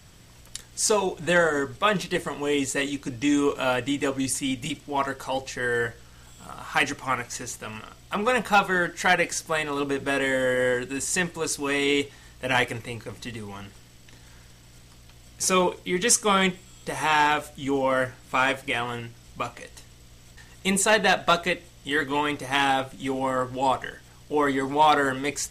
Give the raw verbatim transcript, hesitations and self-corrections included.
So there are a bunch of different ways that you could do a D W C, deep water culture, uh, hydroponic system. I'm going to cover, try to explain a little bit better the simplest way that I can think of to do one. So you're just going to have your five gallon bucket. Inside that bucket you're going to have your water, or your water mixed